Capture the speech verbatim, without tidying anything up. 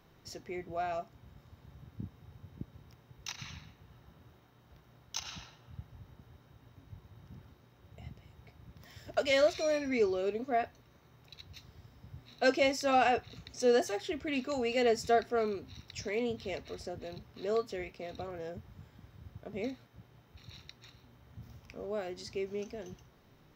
disappeared. Wow. Epic. Okay, let's go ahead and reload and crap. Okay, so I, so that's actually pretty cool. We gotta start from training camp or something. Military camp, I don't know. I'm here. Oh wow, it just gave me a gun.